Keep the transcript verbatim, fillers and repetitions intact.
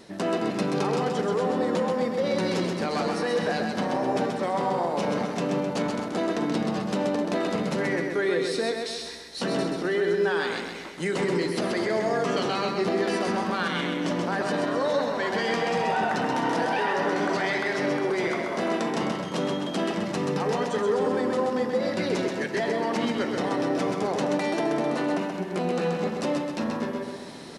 I want you to roll me, roll me, baby, till I say that tall, tall. Three and three is six, six and three is nine. You give me some of yours and I'll give you some of mine. I said, roll me, baby. So roll me, roll me, baby, your daddy won't even want no more.